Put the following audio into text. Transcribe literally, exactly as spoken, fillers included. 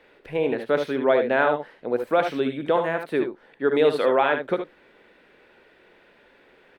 pain, especially right now. And with Freshly, you don't have to. Your meals arrive cooked